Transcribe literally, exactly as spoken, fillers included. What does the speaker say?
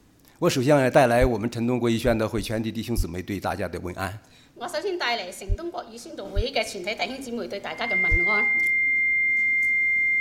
我首先要帶來我們城東國醫宣道會全體弟兄姊妹對大家的問安。我首先帶嚟城東國醫宣道會嘅全體弟兄姊妹對大家嘅問安。